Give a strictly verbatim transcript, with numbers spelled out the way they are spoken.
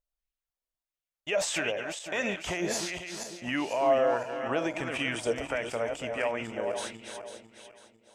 Yesterday, in case you are really confused at the fact that I keep yelling noise.